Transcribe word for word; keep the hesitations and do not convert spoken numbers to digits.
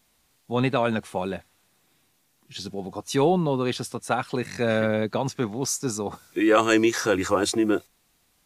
die nicht allen gefallen. Ist das eine Provokation oder ist das tatsächlich äh, ganz bewusst so? Ja, hey Michael, ich weiss nicht mehr,